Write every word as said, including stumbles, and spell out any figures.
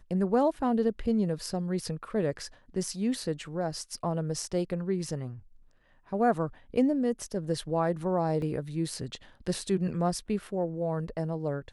In the well-founded opinion of some recent critics, this usage rests on a mistaken reasoning. However, in the midst of this wide variety of usage, the student must be forewarned and alert.